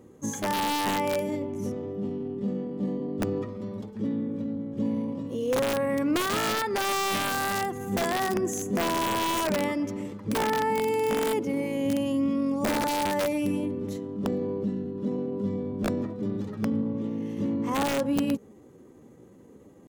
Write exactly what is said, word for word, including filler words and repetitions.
sides. You're my north and star and guiding light. How beautiful.